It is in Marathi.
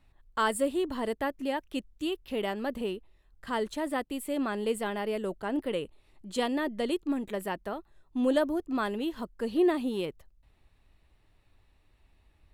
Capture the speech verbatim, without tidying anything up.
आजही भारतातल्या कित्येक खेड्यांमध्ये खालच्या जातीचे मानले जाणाऱ्या लोकांकडे, ज्यांना दलित म्हंटलं जातं, मूलभूत मानवी हक्कही नाहीयेत.